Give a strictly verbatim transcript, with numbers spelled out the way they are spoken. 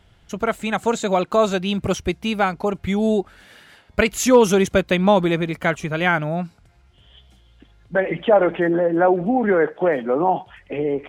Sopraffina, forse qualcosa di in prospettiva ancora più prezioso rispetto a Immobile per il calcio italiano? Beh, è chiaro che l'augurio è quello, no? E